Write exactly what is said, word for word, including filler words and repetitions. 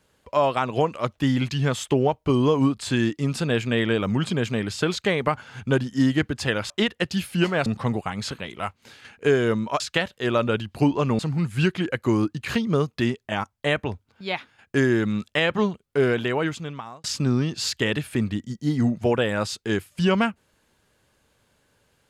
at rende rundt og dele de her store bøder ud til internationale eller multinationale selskaber, når de ikke betaler et af de firmaers konkurrenceregler. Øhm, og skat, eller når de bryder nogen, som hun virkelig er gået i krig med, det er Apple. Ja. Øhm, Apple øh, laver jo sådan en meget snedig skattefinte i E U, hvor deres øh, firma